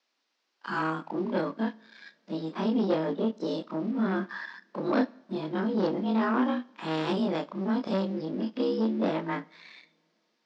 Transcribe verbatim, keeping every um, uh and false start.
Ờ, cũng được á, tại vì thấy bây giờ giới trẻ cũng, ơ, cũng ít nhà nói về mấy cái đó đó. À, với lại cũng nói thêm về mấy cái vấn đề mà